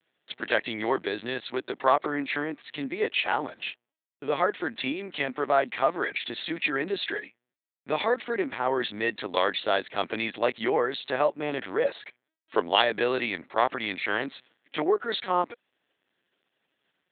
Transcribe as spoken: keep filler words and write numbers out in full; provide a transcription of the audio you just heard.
Protecting your business with the proper insurance can be a challenge. The Hartford team can provide coverage to suit your industry. The Hartford empowers mid to large-size companies like yours to help manage risk, from liability and property insurance to workers' comp